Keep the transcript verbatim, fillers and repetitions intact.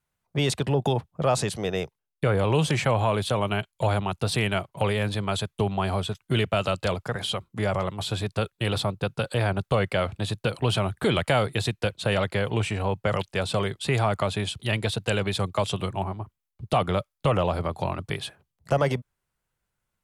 viisikymmentäluku rasismi. Niin... Joo, ja Lucy Show oli sellainen ohjelma, että siinä oli ensimmäiset tummaihoiset ylipäätään telkkarissa vierailemassa. Sitten niille sanottiin, että eihän ne toi käy. Niin sitten Lucy sanoi, kyllä käy. Ja sitten sen jälkeen Lucy Show perutti ja se oli siihen aikaan siis Jenkeissä television katsotuin ohjelma. Tämä on kyllä todella hyvä kuuloinen biisi. Tämäkin